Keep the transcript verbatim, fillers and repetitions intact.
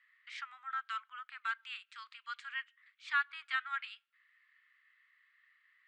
সমমনা দলগুলোকে বাদ দিয়ে চলতি বছরের সাতই জানুয়ারি